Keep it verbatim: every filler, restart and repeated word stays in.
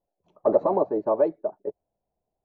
Aga samas ei saa väita, et